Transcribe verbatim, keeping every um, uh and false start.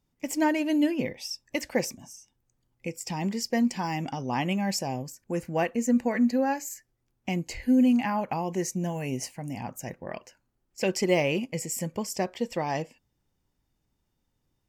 It's not even New Year's. It's Christmas. It's time to spend time aligning ourselves with what is important to us and tuning out all this noise from the outside world. So today is a simple step to thrive.